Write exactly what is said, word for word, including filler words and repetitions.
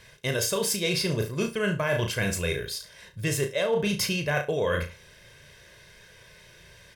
in association with Lutheran Bible Translators. Visit L B T dot org